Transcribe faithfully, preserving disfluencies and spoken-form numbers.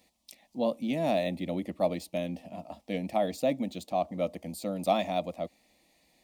Well, yeah, and you know, we could probably spend uh, the entire segment just talking about the concerns I have with how